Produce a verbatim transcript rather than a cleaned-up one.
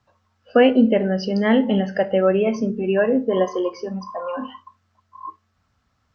Fue internacional en las categorías inferiores de la selección española.